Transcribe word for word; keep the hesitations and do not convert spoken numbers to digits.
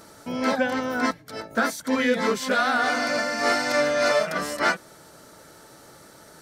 Тоскует душа.